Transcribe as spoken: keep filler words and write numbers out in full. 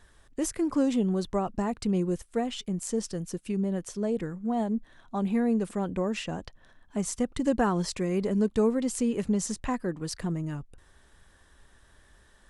This conclusion was brought back to me with fresh insistence a few minutes later when, on hearing the front door shut, I stepped to the balustrade and looked over to see if Missus Packard was coming up.